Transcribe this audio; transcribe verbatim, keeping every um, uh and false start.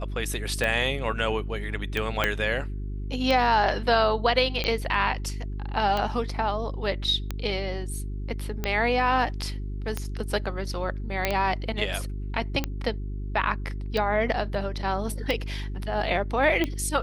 a place that you're staying or know what you're going to be doing while you're there? Yeah, the wedding is at a hotel, which is, it's a Marriott. It's like a resort Marriott, and yeah. it's, I think, the backyard of the hotel is like the airport. So